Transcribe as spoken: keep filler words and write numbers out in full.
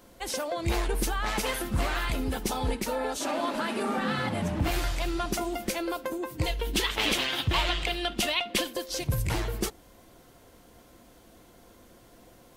Show them you the flyest. Grind up on it, girl. Show them how you ride it. In my booth, in my booth, nip lock it. All up in the back, cause the chicks